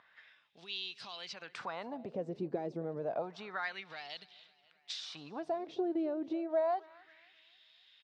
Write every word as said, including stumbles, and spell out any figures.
We call each other twin because if you guys remember the O G Riley Red, she was actually the O G Red.